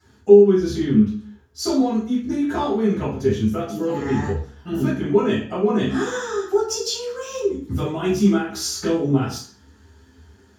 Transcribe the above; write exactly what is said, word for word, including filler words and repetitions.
always assumed someone, you, you can't win competitions, that's for yeah. other people. I mm. flipping won it, I won it. What did you win? The Mighty Max Skull Mask.